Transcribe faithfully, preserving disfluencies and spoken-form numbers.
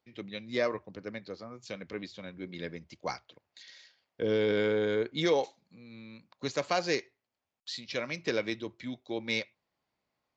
milioni di euro completamento della transazione previsto nel duemilaventiquattro. Eh, io mh, questa fase sinceramente la vedo più come